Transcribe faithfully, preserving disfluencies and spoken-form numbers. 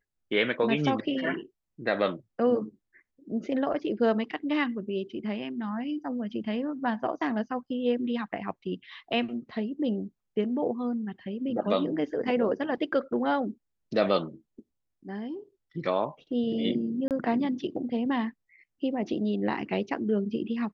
Thì em mới có Mà cái nhìn sau khi khác. Dạ vâng. ừ xin lỗi chị vừa mới cắt ngang, bởi vì chị thấy em nói xong rồi chị thấy, và rõ ràng là sau khi em đi học đại học thì em thấy mình tiến bộ hơn, và thấy mình Dạ có những vâng. cái sự thay đổi rất là tích cực đúng không? Dạ vâng. Đấy, Thì đó. thì Thì như cá nhân chị cũng thế mà, khi mà chị nhìn lại cái chặng đường chị đi học